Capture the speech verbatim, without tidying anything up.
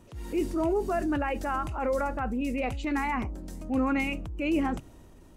इस प्रोमो पर मलाइका अरोड़ा का भी रिएक्शन आया है। उन्होंने कई हंस